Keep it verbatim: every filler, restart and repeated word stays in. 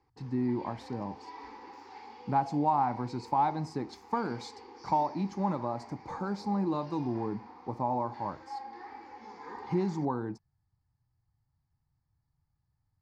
to do ourselves. That's why verses five and six first call each one of us to personally love the Lord with all our hearts. His words